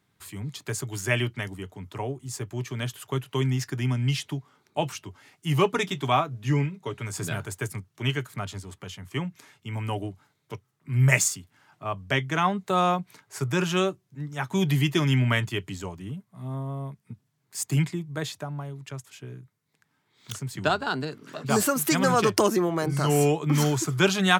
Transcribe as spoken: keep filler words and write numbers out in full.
филм, че те са го взели от неговия контрол и се е получило нещо, с което той не иска да има нищо общо. И въпреки това, Дюн, който не се смята да. естествено по никакъв начин за успешен филм, има много меси бекграунд, съдържа някои удивителни моменти и епизоди. Стинг ли беше там, май участваше? Не съм сигурен. Да, да, не, да. Не съм стигнала до този момент. Но, но съдържа ня...